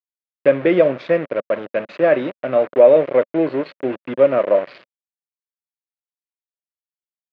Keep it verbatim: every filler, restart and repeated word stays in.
També hi ha un centre penitenciari en el qual els reclusos cultiven arròs.